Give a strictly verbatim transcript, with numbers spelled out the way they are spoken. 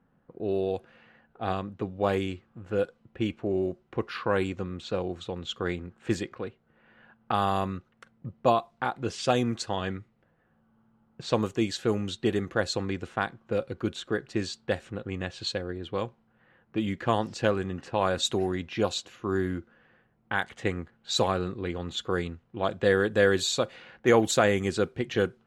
or um, the way that people portray themselves on screen physically. Um, but at the same time, some of these films did impress on me the fact that a good script is definitely necessary as well. That you can't tell an entire story just through acting silently on screen. Like there, there is so, the old saying is a picture